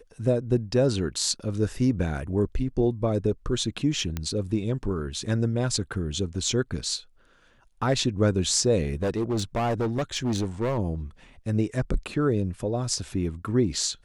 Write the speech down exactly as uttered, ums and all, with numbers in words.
that the deserts of the Thebaid were peopled by the persecutions of the emperors and the massacres of the circus. I should rather say that it was by the luxuries of Rome and the Epicurean philosophy of Greece